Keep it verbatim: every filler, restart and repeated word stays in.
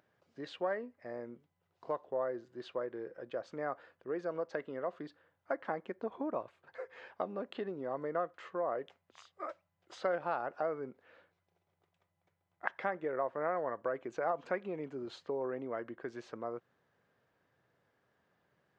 this way and clockwise this way to adjust. Now, the reason I'm not taking it off is I can't get the hood off. I'm not kidding you. I mean, I've tried so hard, other than I can't get it off, and I don't want to break it. So I'm taking it into the store anyway because there's some other